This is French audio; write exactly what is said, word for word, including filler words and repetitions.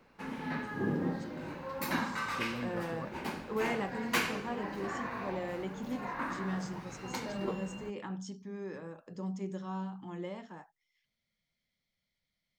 Heu, ouais, la colonne vertébrale et puis aussi pour le l'équilibre, j'imagine, parce que si tu dois rester un petit peu, heu, dans tes draps en l'air,